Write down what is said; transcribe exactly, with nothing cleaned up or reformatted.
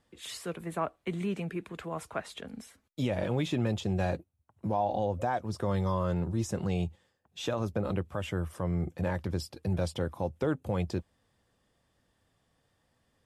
which sort of is leading people to ask questions. Yeah, and we should mention that while all of that was going on recently, Shell has been under pressure from an activist investor called Third Point to